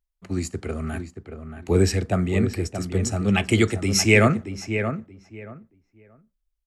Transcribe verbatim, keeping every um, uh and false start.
pudiste perdonar, pudiste perdonar. Puede ser también Puede ser que estés también pensando en aquello que te hicieron, que te hicieron, te hicieron, te hicieron.